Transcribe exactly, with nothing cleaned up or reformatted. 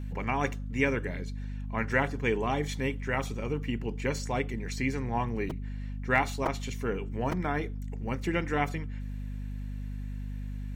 but not like the other guys. On Draft, you play live snake drafts with other people just like in your season-long league. Drafts last just for one night. Once you're done drafting,